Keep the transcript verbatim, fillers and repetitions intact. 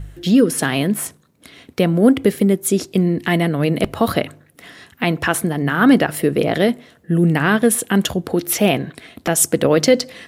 Geoscience. Der Mond befindet sich in einer neuen Epoche. Ein passender Name dafür wäre Lunares Anthropozän. Das bedeutet,